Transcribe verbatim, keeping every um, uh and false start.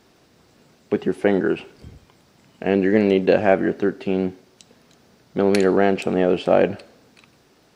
with your fingers. And you're going to need to have your thirteen millimeter wrench on the other side.